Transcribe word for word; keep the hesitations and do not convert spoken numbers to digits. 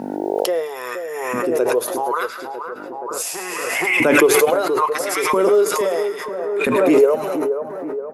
¿Qué? ¿Qué te acostumbras? Sí. ¿Te acostumbras? Lo que sí me acuerdo es que, que me pidieron